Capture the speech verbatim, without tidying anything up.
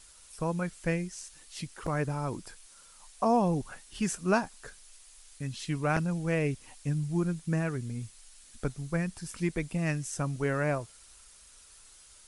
saw my face, she cried out, "Oh, his leg!" And she ran away and wouldn't marry me, but went to sleep again somewhere else.